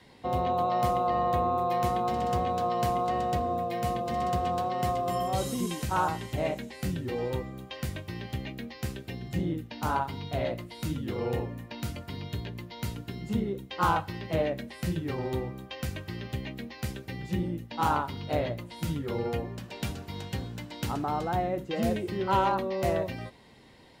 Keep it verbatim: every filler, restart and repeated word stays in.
D A S C O D A S C O D A S C O D A S C O Amala é G A S